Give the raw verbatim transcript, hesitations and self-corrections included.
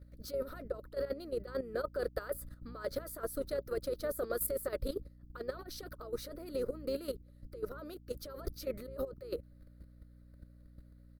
जेव्हा डॉक्टरांनी निदान न करताच माझ्या सासूच्या त्वचेच्या समस्येसाठी अनावश्यक औषधे लिहून दिली तेव्हा मी तिच्यावर चिडले होते.